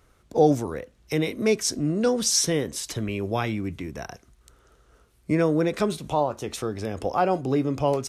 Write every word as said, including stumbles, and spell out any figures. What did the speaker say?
over it. And it makes no sense to me why you would do that. You know, when it comes to politics, for example, I don't believe in politics.